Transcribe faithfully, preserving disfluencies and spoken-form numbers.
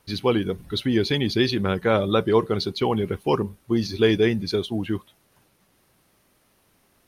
Siis valida, kas viia senise esimehe käe all läbi organisatsiooni reform või siis leida endi seast uus juht.